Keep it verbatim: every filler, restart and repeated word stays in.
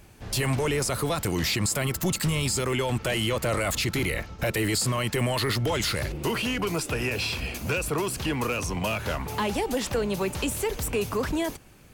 Тем более захватывающим станет путь к ней за рулем Toyota рав четыре. Этой весной ты можешь больше. Ухи бы настоящие, да с русским размахом. А я бы что-нибудь из сербской кухни от...